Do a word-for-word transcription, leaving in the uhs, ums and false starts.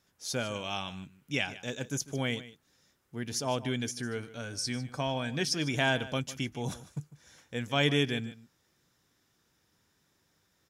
So, um, yeah, at, at this point, we're just all doing this through a, a Zoom call. And initially, we had a bunch of people invited, and